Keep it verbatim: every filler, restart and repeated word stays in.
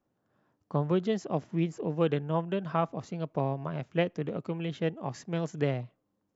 convergence of winds over the northern half of Singapore might have led to the accumulation of smells there